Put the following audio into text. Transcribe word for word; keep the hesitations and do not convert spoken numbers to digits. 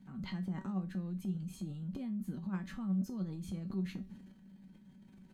他在澳洲进行电子化创作的一些故事。